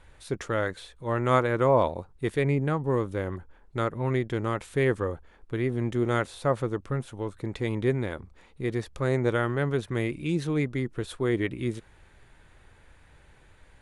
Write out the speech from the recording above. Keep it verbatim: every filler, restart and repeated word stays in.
subtracts, or not at all, if any number of them not only do not favor, but even do not suffer the principles contained in them, it is plain that our members may easily be persuaded either